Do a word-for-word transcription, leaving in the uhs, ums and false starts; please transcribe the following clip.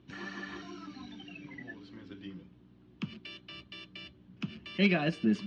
Oh, this man's a demon. Hey guys, this